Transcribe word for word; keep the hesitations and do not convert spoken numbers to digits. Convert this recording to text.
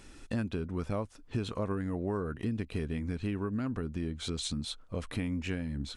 ended without his uttering a word, indicating that he remembered the existence of King James.